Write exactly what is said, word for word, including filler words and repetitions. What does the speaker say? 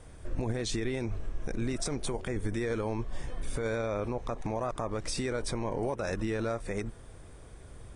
مهاجرين اللي تم التوقيف ديالهم في نقط مراقبه كثيره، تم الوضع ديالها في عده